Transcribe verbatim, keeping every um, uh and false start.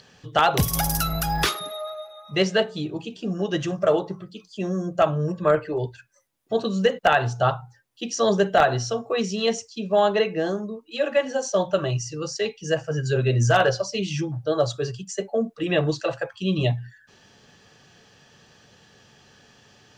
resultado desse daqui. O que que muda de um para outro e por que que um tá muito maior que o outro? Ponto dos detalhes, tá? O que que são os detalhes? São coisinhas que vão agregando e organização também. Se você quiser fazer desorganizado, é só você ir juntando as coisas aqui que você comprime a música, ela fica pequenininha.